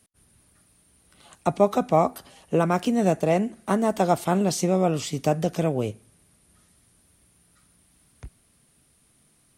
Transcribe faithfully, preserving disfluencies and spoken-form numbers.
A poc a poc, la màquina de tren ha anat agafant la seva velocitat de creuer.